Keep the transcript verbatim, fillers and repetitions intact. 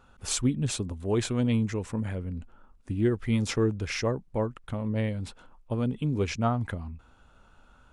the sweetness of the voice of an angel from heaven, the Europeans heard the sharp barked commands of an English non-com.